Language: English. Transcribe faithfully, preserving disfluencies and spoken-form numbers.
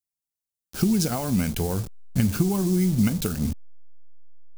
Who is our mentor, and who are we mentoring?